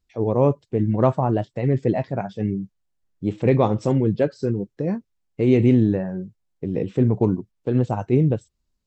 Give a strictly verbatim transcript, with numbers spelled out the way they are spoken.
حوارات بالمرافعه اللي هتتعمل في الاخر عشان يفرجوا عن صامويل جاكسون وبتاع. هي دي ال- ال- الفيلم كله، فيلم ساعتين بس.